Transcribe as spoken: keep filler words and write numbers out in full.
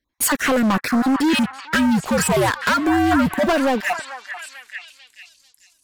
साखालामा खालामदि आंनि खरसाया आबुङै कभार जागोन।